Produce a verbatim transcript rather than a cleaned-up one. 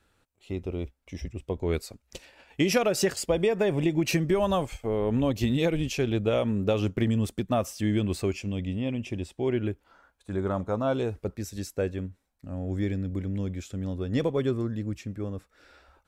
хейтеры чуть-чуть успокоятся. Еще раз всех с победой в Лигу Чемпионов. Многие нервничали, да, даже при минус пятнадцати у Ювентуса очень многие нервничали, спорили в телеграм-канале. Подписывайтесь, кстати. Уверены были многие, что Милан не попадет в Лигу Чемпионов.